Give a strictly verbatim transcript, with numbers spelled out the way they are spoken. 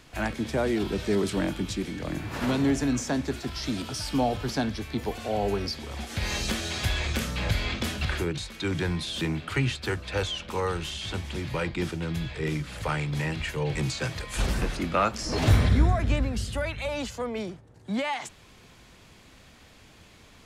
And I can tell you that there was rampant cheating going on. When there's an incentive to cheat, a small percentage of people always will. Could students increase their test scores simply by giving them a financial incentive? fifty bucks? You are getting straight A's from me. Yes.